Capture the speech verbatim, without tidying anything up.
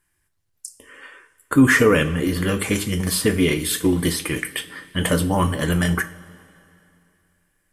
Koosharem is located in the Sevier School District and has one elementary.